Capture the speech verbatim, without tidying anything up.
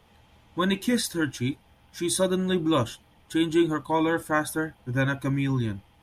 When he kissed her cheek, she suddenly blushed, changing her colour faster than a chameleon.